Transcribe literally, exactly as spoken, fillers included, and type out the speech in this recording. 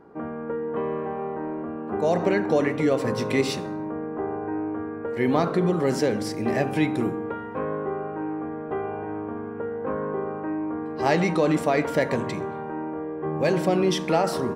Corporate quality of education. Remarkable results in every group. Highly qualified faculty. Well-furnished classroom.